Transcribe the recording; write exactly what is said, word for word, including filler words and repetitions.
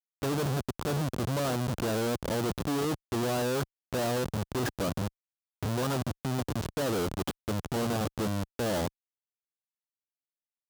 David had the presence of mind to gather up all the tools, the wire, valve, and push button, and one of the Phoenix's feathers, which had been torn out during the fall.